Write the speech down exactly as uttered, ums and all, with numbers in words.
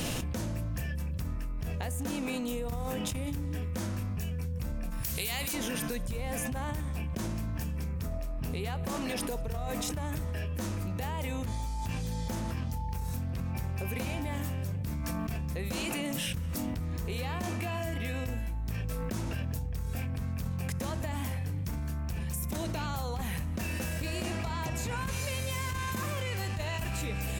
а с ними не очень. Я вижу, что тесно, я помню, что прочно дарю время. Видишь, я горю. Кто-то спутал и поджег меня. Риведерчи,